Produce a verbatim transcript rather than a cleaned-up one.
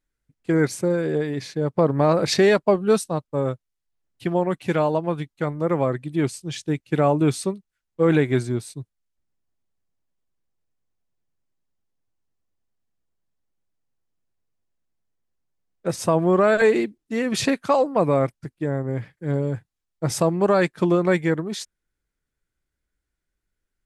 Gelirse e, şey yaparım. Ha, şey yapabiliyorsun hatta, kimono kiralama dükkanları var. Gidiyorsun işte, kiralıyorsun, öyle geziyorsun. Ya, samuray diye bir şey kalmadı artık yani. Ee, ya samuray kılığına girmiş.